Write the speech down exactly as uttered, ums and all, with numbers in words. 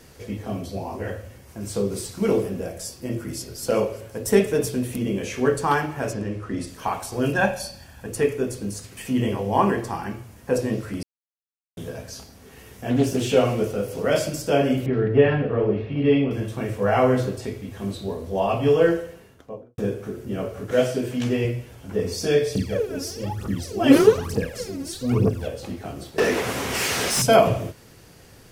becomes longer, and so the scutal index increases. So a tick that's been feeding a short time has an increased coxal index. A tick that's been feeding a longer time has an increased index. And this is shown with a fluorescence study. Here again, early feeding, within twenty-four hours, the tick becomes more globular. With, you know, progressive feeding, on day six, you get this increased length of the ticks, and the scutal index becomes big. So,